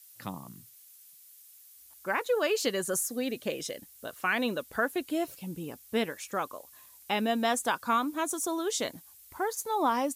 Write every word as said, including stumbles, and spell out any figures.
com. Graduation is a sweet occasion, but finding the perfect gift can be a bitter struggle. M M S dot com has a solution. Personalized